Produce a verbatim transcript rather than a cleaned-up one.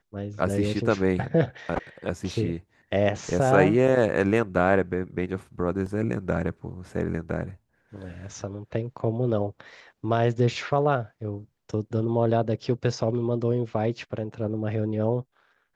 Mas daí a Assisti gente. também. A- que Assisti. Essa aí essa. é, é lendária. Ba- Band of Brothers é lendária, pô. Série lendária. Essa não tem como não. Mas deixa eu te falar, eu tô dando uma olhada aqui, o pessoal me mandou um invite para entrar numa reunião.